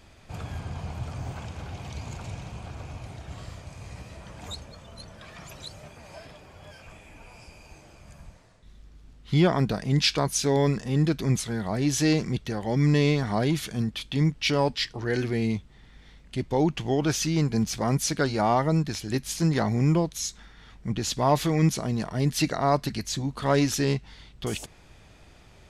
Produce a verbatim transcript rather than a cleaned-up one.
Hier an der Endstation endet unsere Reise mit der Romney Hythe and Dymchurch Railway. Gebaut wurde sie in den zwanziger Jahren des letzten Jahrhunderts und es war für uns eine einzigartige Zugreise durch